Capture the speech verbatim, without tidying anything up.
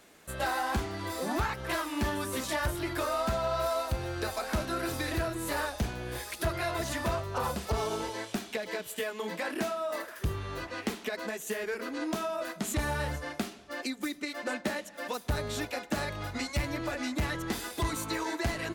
А кому сейчас легко, да походу разберемся, кто кого чего. О-о. Как об стену горох, как на север мог взять и выпить ноль пять. Вот так же, как так, меня не поменять. Пусть не уверен.